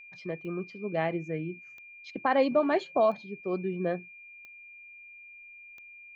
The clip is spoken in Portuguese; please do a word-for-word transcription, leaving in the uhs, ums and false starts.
né? Tem muitos lugares aí. Acho que Paraíba é o mais forte de todos, né?